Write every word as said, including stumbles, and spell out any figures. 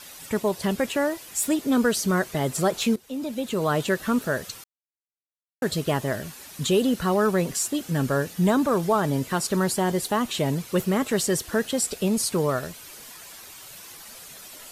Comfortable temperature, Sleep Number smart beds let you individualize your comfort. Together, J D Power ranks Sleep Number number one in customer satisfaction with mattresses purchased in-store.